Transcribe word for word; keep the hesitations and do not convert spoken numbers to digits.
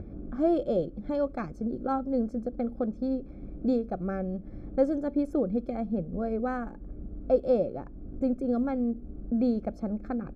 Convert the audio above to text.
ให้เอกให้โอกาสฉันอีกรอบนึงฉันจะเป็นคนที่ดีกับมันแล้วฉันจะพิสูจน์ให้แกเห็นเว้ยว่าไอเอกอะจริงๆแล้วมันดีกับฉันขนาด